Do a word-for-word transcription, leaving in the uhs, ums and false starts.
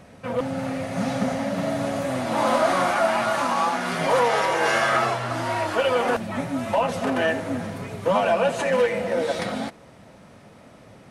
Monster Man. Right, let's see what we can do.